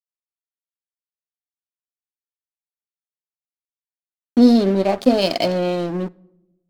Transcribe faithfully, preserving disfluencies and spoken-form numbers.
Sí, mira que, eh, mi